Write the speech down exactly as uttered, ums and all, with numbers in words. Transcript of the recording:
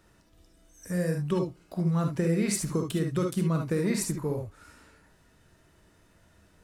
ε, ντοκουματερίστικο και ντοκιμαντερίστικο